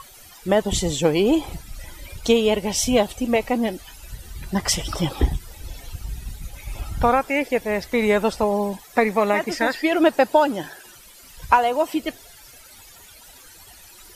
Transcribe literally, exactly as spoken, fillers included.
με έδωσε ζωή και η εργασία αυτή με έκανε να ξεχνιέμαι. Τώρα τι έχετε σπίτι εδώ στο περιβολάκι σας? Κάτι το σπίρω με πεπόνια, αλλά εγώ φύτε